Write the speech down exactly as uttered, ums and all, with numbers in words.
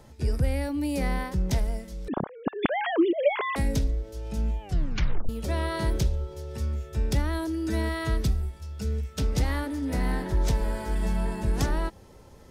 You wear me out.